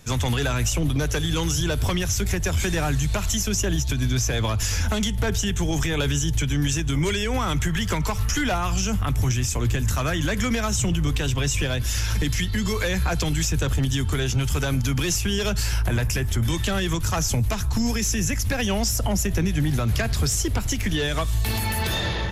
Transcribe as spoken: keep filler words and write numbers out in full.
Vous entendrez la réaction de Nathalie Lanzi, la première secrétaire fédérale du Parti socialiste des Deux-Sèvres. Un guide papier pour ouvrir la visite du musée de Mauléon à un public encore plus large. Un projet sur lequel travaille l'agglomération du Bocage-Bressuirais. Et puis Hugo Hay, attendu cet après-midi au collège Notre-Dame de Bressuire. L'athlète Boquin évoquera son parcours et ses expériences en cette année deux mille vingt-quatre si particulière.